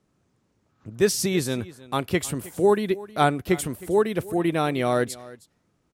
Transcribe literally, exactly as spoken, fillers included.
This season, on kicks from forty to, on kicks from forty to forty-nine yards,